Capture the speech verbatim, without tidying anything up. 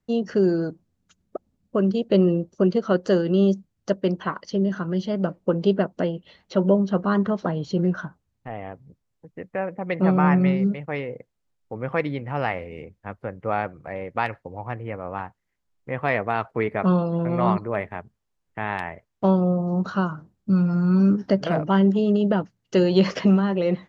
นี่คือคนที่เป็นคนที่เขาเจอนี่จะเป็นพระใช่ไหมคะไม่ใช่แบบคนที่แบบไปชาวบงชาวบ้านทั่วไปใช่ไหมคะใช่ครับถ้าถ้าเป็นอืชาวบ้านไม่ไม่มค่อยผมไม่ค่อยได้ยินเท่าไหร่ครับส่วนตัวไอ้บ้านผมค่อนข้างที่จะแบบว่าไม่ค่อยแบบว่าคุยกับอ๋ข้างนออกด้วยครับใช่อ๋อค่ะอืมแต่แถแล้ววบ้านพี่นี่แบบเจอเยอะกันมากเลยนะ